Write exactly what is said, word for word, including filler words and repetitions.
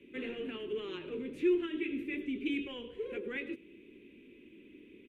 A hell of a lot. Over two hundred fifty people have registered.